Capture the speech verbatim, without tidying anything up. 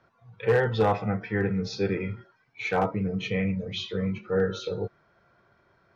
Arabs often appeared in the city, shopping and chanting their strange prayers several times.